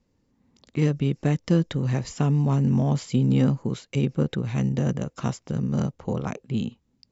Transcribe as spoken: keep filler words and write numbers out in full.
it'll be better to have someone more senior who's able to handle the customer politely